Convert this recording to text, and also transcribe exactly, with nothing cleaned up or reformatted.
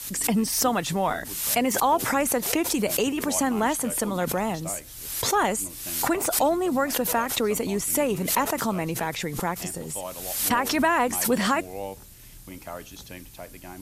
and so much more. And is all priced at fifty to eighty percent less than similar brands. Plus, Quince only works with factories that use safe and ethical manufacturing practices. Pack your bags with high... We encourage this team to take the game